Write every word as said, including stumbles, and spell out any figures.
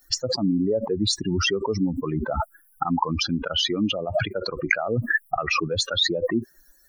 Aquesta família té distribució cosmopolita, amb concentracions a l'Àfrica tropical, al sud-est asiàtic,